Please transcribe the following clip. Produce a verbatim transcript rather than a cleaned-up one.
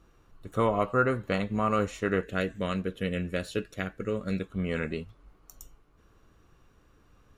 The cooperative bank model assured a tight bond between invested capital and the community.